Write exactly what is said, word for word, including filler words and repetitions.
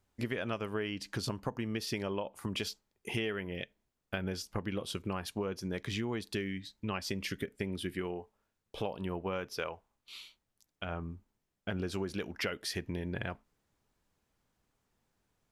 give it another read, because I'm probably missing a lot from just hearing it. And there's probably lots of nice words in there, because you always do nice, intricate things with your plot and your words, El. Um, and there's always little jokes hidden in there.